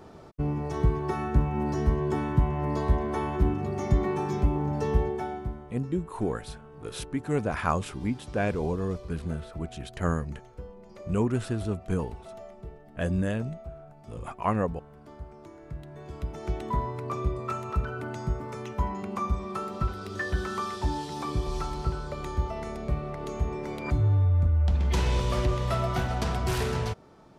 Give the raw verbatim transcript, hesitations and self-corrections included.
In due course, the Speaker of the House reached that order of business which is termed notices of bills, and then the Honorable